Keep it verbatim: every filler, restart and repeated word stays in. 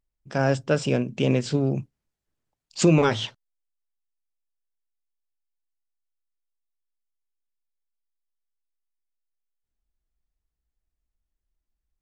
Cada estación tiene su, su magia.